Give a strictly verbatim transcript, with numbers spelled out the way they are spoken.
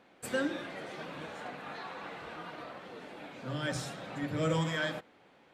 Them. Nice. You've heard all the